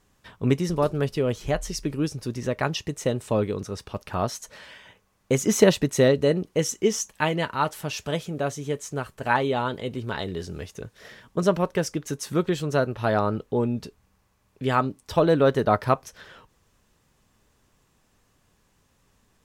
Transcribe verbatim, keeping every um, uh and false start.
Und mit diesen Worten möchte ich euch herzlichst begrüßen zu dieser ganz speziellen Folge unseres Podcasts. Es ist sehr speziell, denn es ist eine Art Versprechen, das ich jetzt nach drei Jahren endlich mal einlösen möchte. Unseren Podcast gibt es jetzt wirklich schon seit ein paar Jahren und wir haben tolle Leute da gehabt.